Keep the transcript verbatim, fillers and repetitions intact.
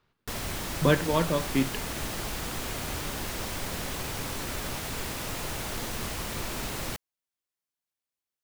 But what of it?